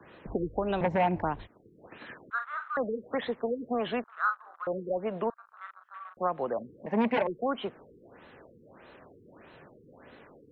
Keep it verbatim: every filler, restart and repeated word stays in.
телефонного звонка. двадцатишестилетний житель грозит до свободы. Это не первый случай.